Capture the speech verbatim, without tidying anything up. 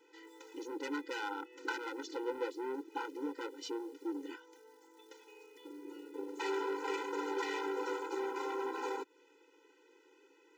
És un tema que en la nostra llengua es diu El dia que el vaixell vindrà.